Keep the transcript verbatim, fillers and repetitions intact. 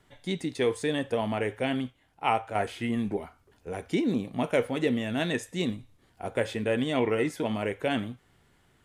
kiti cha useneta wa Marekani akashindwa. Lakini mwaka elfu moja mia nane sitini akashindania urais wa Marekani